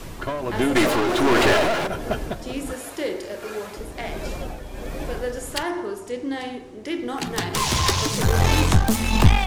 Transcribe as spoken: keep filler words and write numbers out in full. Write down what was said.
Call of Duty for a tour cat. Jesus stood at the water's edge, but the disciples did, know, did not know what it was.